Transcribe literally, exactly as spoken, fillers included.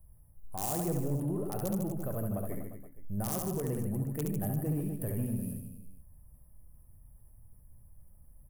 ஆய மூதூர் அகம்புக்கவன் மகள் நாகுவளை முன்கை நங்கையை தழீ